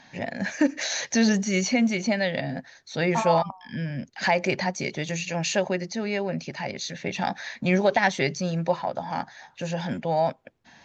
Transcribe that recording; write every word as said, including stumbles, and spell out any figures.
人，就是几千几千的人，所以说，嗯，还给他解决就是这种社会的就业问题，他也是非常，你如果大学经营不好的话，就是很多